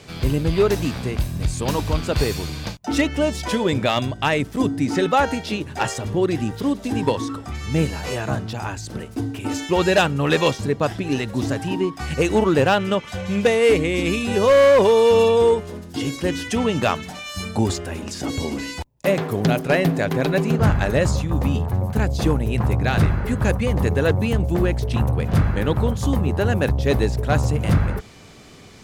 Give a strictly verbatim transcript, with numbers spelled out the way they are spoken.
e le migliori ditte ne sono consapevoli. Chiclets Chewing Gum ha i frutti selvatici a sapori di frutti di bosco, mela e arancia aspre che esploderanno le vostre papille gustative e urleranno Beh-oh! Chiclets Chewing Gum, gusta il sapore. Ecco un'attraente alternativa all'S U V, trazione integrale più capiente della B M W X cinque, meno consumi della Mercedes classe M.